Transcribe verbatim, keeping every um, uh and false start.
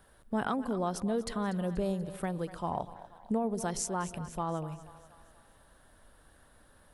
My uncle lost no time in obeying the friendly call, nor was I slack in following.